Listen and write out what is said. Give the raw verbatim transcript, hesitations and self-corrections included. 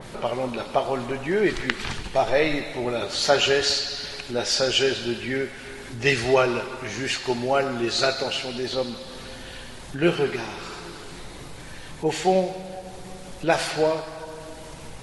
Parlant de la parole de Dieu, et puis pareil pour la sagesse, la sagesse de Dieu dévoile jusqu'au moelle les intentions des hommes. Le regard. Au fond, la foi